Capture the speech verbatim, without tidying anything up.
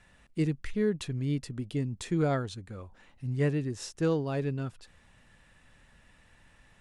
It appeared to me to begin two hours ago, and yet it is still light enough to